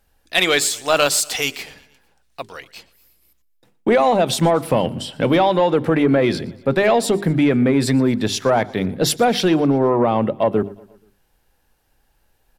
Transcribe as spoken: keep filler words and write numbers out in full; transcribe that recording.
Anyways, let us take a break. We all have smartphones, and we all know they're pretty amazing, but they also can be amazingly distracting, especially when we're around other people.